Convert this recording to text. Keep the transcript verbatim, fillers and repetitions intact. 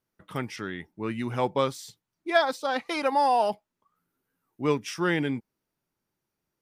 country. Will you help us? Yes, I hate them all. We'll train and